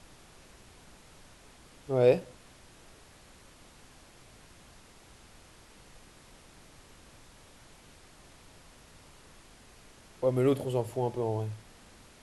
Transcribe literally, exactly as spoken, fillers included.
Ouais. Ouais, mais l'autre, on s'en fout un peu en vrai.